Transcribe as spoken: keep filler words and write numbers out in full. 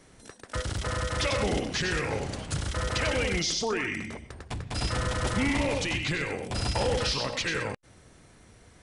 Double kill! Killing spree! Multi-kill! Ultra kill!